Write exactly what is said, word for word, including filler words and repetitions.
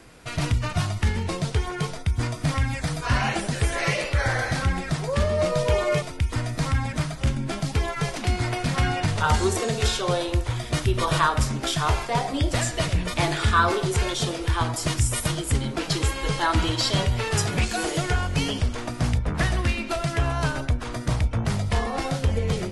Uh, who's going to be showing people how to chop that meat, and Holly is going to show you how to season it, which is the foundation to make good meat.